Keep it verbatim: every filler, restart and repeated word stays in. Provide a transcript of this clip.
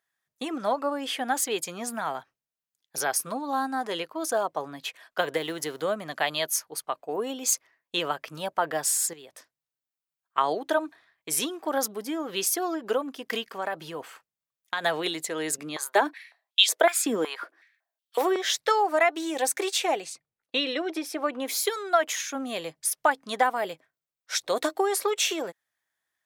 И многого еще на свете не знала. Заснула она далеко за полночь, когда люди в доме, наконец, успокоились, и в окне погас свет. А утром Зиньку разбудил веселый громкий крик воробьев. Она вылетела из гнезда и спросила их: «Вы что, воробьи, раскричались? И люди сегодня всю ночь шумели, спать не давали. Что такое случилось?»